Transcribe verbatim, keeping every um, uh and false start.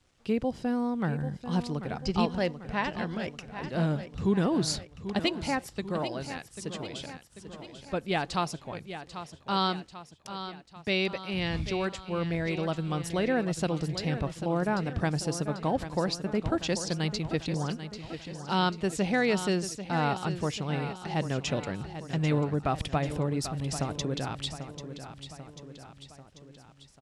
Gable film, or Gable film, I'll have to look it up. Did he I'll play Pat or Mike? Uh, who knows? Uh, who I knows? think Pat's the girl in that situation. situation. But yeah, toss a coin. Yeah, toss a coin. Um, yeah, toss a coin. Um, yeah, Babe um, and George Babe were married George eleven months later, and they settled in Tampa, Florida, on the premises of a golf course that they purchased in nineteen fifty-one. Um, the Zahariases, uh, unfortunately, had no children, and they were rebuffed by authorities when they sought to adopt.